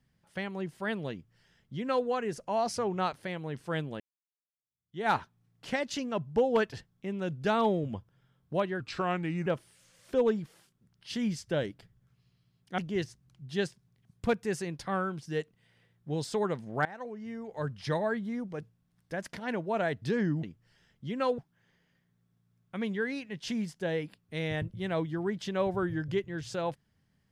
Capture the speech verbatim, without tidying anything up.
family friendly. You know what is also not family friendly? Yeah, catching a bullet in the dome while you're trying to eat a Philly cheesesteak. I guess just put this in terms that will sort of rattle you or jar you, but that's kind of what I do. You know, I mean, you're eating a cheesesteak and, you know, you're reaching over, you're getting yourself